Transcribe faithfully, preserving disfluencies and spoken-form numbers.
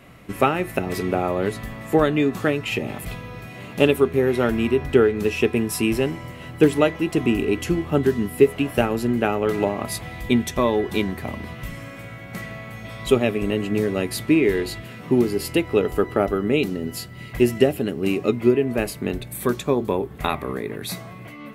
five thousand dollars for a new crankshaft. And if repairs are needed during the shipping season, there's likely to be a two hundred fifty thousand dollars loss in tow income. So having an engineer like Spears, who was a stickler for proper maintenance, is definitely a good investment for towboat operators.